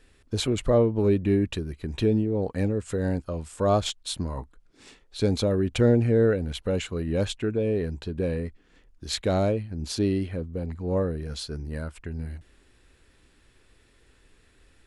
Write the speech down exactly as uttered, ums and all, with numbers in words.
This was probably due to the continual interference of frost smoke. Since our return here, and especially yesterday and today, the sky and sea have been glorious in the afternoon.